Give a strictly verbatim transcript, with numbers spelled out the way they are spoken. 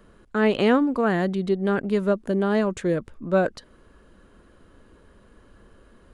I am glad you did not give up the Nile trip, but